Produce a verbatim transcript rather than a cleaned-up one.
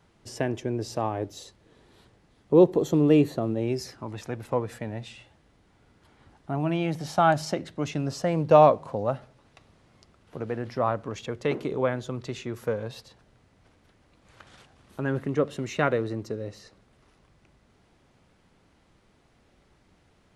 centre and the sides. I will put some leaves on these, obviously, before we finish. And I'm going to use the size six brush in the same dark colour. Put a bit of dry brush, so take it away on some tissue first. And then we can drop some shadows into this.